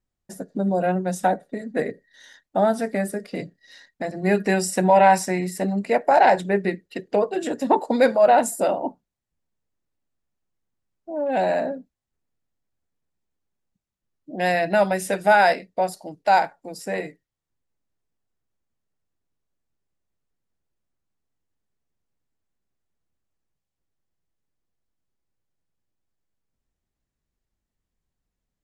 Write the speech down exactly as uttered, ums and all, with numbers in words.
Está comemorando o aniversário do filho dele. Onde é que é isso aqui? Mas, meu Deus, se você morasse aí, você não ia parar de beber, porque todo dia tem uma comemoração. É, é, não, mas você vai? Posso contar com você?